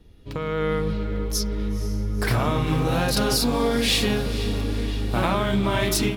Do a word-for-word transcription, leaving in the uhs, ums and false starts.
Birds, come let us worship our mighty